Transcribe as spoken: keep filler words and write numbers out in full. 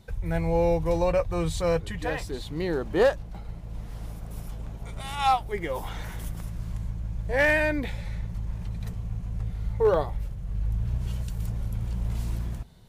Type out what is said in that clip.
and then we'll go load up those uh, two tanks. Adjust this mirror a bit. Out we go. And we're off.